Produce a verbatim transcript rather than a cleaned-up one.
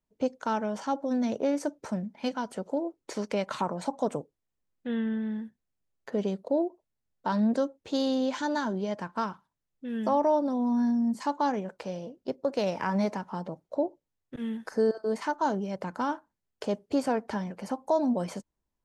커피가루 사분의 일 스푼 해가지고 두 개 가루 섞어줘. 음, 그리고 만두피 하나 위에다가 음, 썰어놓은 사과를 이렇게 예쁘게 안에다가 넣고 음, 그 사과 위에다가 계피 설탕 이렇게 섞어놓은 거 있어.